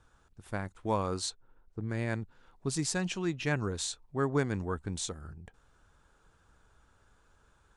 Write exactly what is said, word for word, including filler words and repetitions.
The fact was, the man was essentially generous where women were concerned.